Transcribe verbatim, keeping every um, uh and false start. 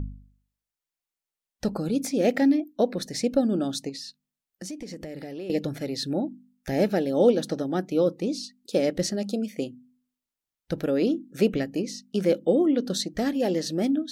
Το κορίτσι έκανε όπως της είπε ο νουνός της. Ζήτησε τα εργαλεία για τον θερισμό, τα έβαλε όλα στο δωμάτιό της και έπεσε να κοιμηθεί. Το πρωί, δίπλα της, είδε όλο το σιτάρι αλεσμένο